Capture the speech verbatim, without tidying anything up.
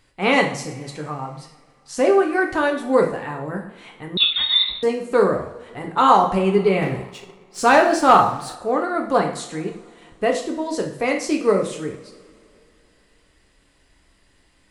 And, said Mister Hobbs, say what your time's worth an hour, and sing thorough, and I'll pay the damage. Silas Hobbs, corner of Blank Street, vegetables and fancy groceries.